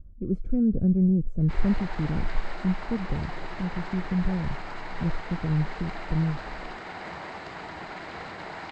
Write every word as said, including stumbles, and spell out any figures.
It was trimmed underneath some twenty feet up and stood there like a huge umbrella, with flickering feet beneath.